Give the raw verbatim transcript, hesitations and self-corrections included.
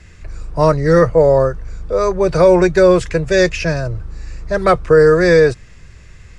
on your heart uh, with Holy Ghost conviction. And my prayer is